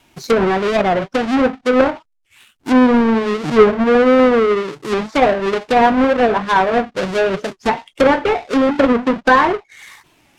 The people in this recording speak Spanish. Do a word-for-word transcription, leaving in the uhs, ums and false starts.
a liberar estos músculos y, y es muy, no sé, le queda muy relajado después de eso. O sea, creo que lo principal